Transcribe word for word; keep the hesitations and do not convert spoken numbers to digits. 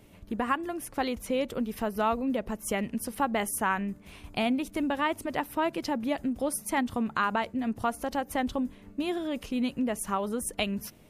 die Behandlungsqualität und die Versorgung der Patienten zu verbessern. Ähnlich dem bereits mit Erfolg etablierten Brustzentrum arbeiten im Prostatazentrum mehrere Kliniken des Hauses eng zusammen.